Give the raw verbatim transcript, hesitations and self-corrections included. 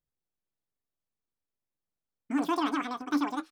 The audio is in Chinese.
然后你说这两天我还没有听过，但是我觉得